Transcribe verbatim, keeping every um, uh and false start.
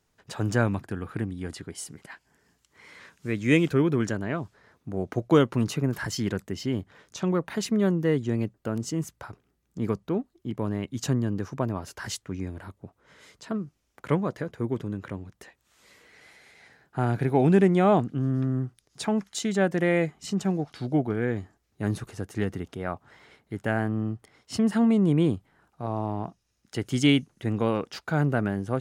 전자음악들로 흐름이 이어지고 있습니다. 왜 유행이 돌고 돌잖아요. 뭐 복고 열풍이 최근에 다시 일었듯이 천구백팔십 년대에 유행했던 신스팝, 이것도 이번에 이천 년대 후반에 와서 다시 또 유행을 하고, 참 그런 것 같아요. 돌고 도는 그런 것들. 아, 그리고 오늘은요 음, 청취자들의 신청곡 두 곡을 연속해서 들려드릴게요. 일단 심상민 님이 어, 제 디제이 된 거 축하한다면서